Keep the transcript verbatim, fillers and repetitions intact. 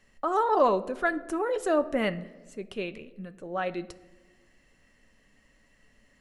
Oh, the front door is open, said Katy in a delighted